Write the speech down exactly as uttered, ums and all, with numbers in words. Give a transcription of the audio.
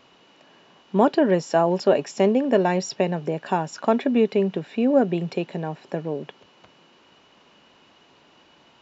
Motorists are also extending the lifespan of their cars, contributing to fewer being taken off the road.